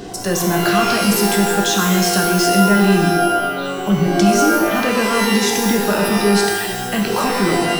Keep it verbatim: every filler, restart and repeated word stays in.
des Mercator Institute for China Studies in Berlin. Und mit diesem hat er gerade die Studie veröffentlicht, Entkoppelung